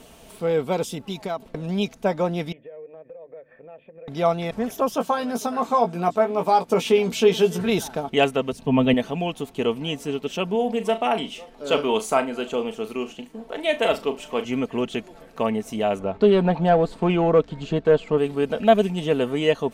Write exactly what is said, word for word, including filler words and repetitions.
w wersji pick-up. Nikt tego nie widział na drogach w naszym regionie, więc to są fajne samochody, na pewno warto się im przyjrzeć z bliska. Jazda bez wspomagania hamulców, kierownicy, że to trzeba było umieć zapalić. Trzeba było sanie zaciągnąć, rozrusznik. No nie teraz, tylko przychodzimy, kluczyk, koniec i jazda. To jednak miało swój urok i dzisiaj też człowiek by nawet w niedzielę wyjechał,